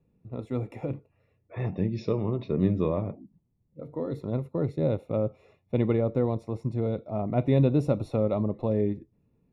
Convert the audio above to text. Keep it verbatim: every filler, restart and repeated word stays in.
That was really good. Man, thank you so much. That means a lot. Of course, man. Of course, yeah. If uh, if anybody out there wants to listen to it, um, at the end of this episode, I'm gonna play